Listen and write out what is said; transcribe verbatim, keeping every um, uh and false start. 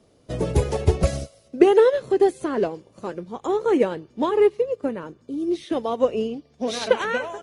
به نام خدا سلام خانم ها آقایان، معرفی میکنم این شما و این هنرمندان